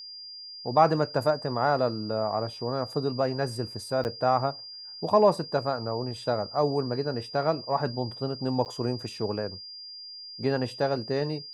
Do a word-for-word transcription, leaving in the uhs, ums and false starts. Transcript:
وبعد ما اتفقت معاه على ال- على الشغلانه، فضل بقى ينزل في السعر بتاعها. وخلاص اتفقنا ونشتغل. اول ما جينا نشتغل راحت بنطتين اتنين مكسورين في الشغلانه. جينا نشتغل تاني.